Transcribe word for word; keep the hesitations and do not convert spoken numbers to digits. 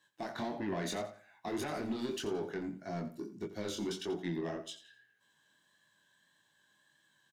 That can't be right. I, I was at another talk, and uh, the, the person was talking about